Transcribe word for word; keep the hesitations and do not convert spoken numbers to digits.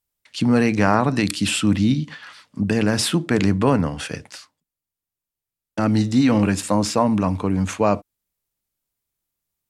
qui me regarde et qui sourit, ben la soupe, elle est bonne en fait. À midi, on reste ensemble encore une fois.